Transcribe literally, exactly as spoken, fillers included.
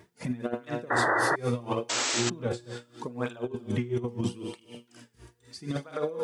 generalmente asociado a otras culturas, como el laúd griego buzuki. Sin embargo,